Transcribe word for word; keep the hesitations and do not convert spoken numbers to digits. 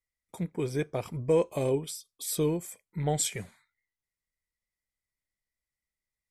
Composé par Bauhaus sauf mentions.